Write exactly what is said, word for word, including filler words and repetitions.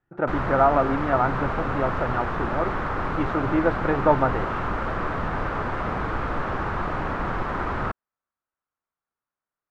Trepitjarà la línia abans de sentir el senyal sonor i sortir després del mateix.